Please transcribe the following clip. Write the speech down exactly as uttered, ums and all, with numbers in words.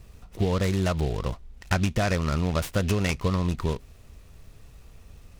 Cuore il lavoro. Avvitare una nuova stagione economico